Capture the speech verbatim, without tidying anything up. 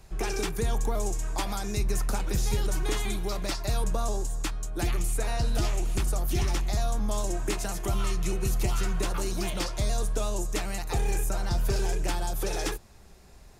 Got the Velcro, all my niggas clapping shit. The bitch, we rubbing elbows like I'm Salo. He's off you like Elmo. Bitch, I'm from the U, we catching W's, no L's though. Staring at the sun, I feel like God, I feel like